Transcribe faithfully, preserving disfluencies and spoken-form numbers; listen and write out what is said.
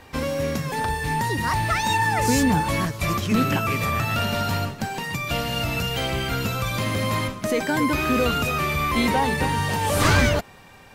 Winner, Mika. Second Crow, Divide.